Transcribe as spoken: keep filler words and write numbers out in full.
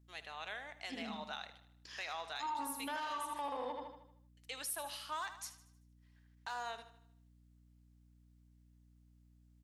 my daughter, and they all died. They all died oh, just because no. it was so hot. Um,